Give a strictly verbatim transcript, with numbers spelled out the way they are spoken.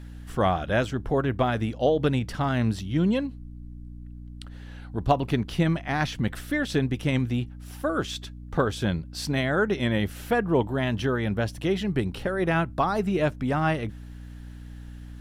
fraud. As reported by the Albany Times-Union, Republican Kim Ash McPherson became the first person snared in a federal grand jury investigation being carried out by the F B I